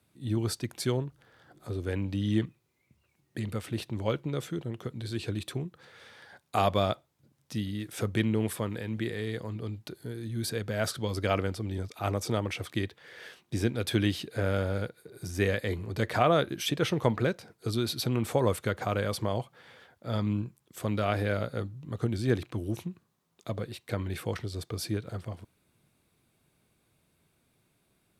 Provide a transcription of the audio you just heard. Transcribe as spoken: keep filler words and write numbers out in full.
Jurisdiktion. Also wenn die ihn verpflichten wollten dafür, dann könnten die sicherlich tun. Aber die Verbindung von N B A und, und uh, U S A Basketball, also gerade wenn es um die A-Nationalmannschaft geht, die sind natürlich äh, sehr eng. Und der Kader steht ja schon komplett. Also es ist ja nur ein vorläufiger Kader erstmal auch. Ähm, von daher, äh, man könnte sicherlich berufen, aber ich kann mir nicht vorstellen, dass das passiert, einfach